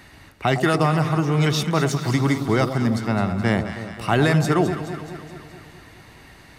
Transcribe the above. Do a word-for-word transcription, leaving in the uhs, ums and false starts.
밝기라도 하면 하루 종일 신발에서 구리구리 고약한 냄새가 나는데 발냄새로